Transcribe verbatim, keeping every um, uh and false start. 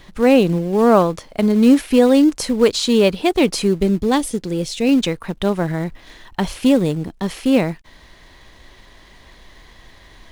brain whirled, and a new feeling to which she had hitherto been blessedly a stranger crept over her, a feeling of fear.